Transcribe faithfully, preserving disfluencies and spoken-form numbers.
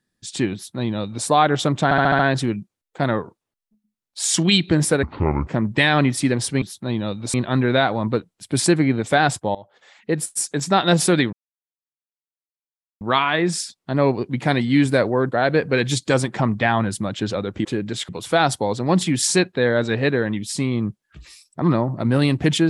too. You know, the slider sometimes you would kind of sweep instead of come down. You'd see them swing, you know, the scene under that one, but specifically the fastball, it's it's not necessarily rise. I know we kind of use that word, grab it, but it just doesn't come down as much as other people to describe those fastballs. And once you sit there as a hitter and you've seen, I don't know, a million pitches